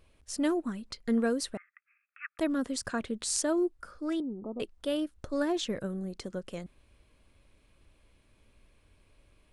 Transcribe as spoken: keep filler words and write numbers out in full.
Snow White and Rose Red kept their mother's cottage so clean that it gave pleasure only to look in.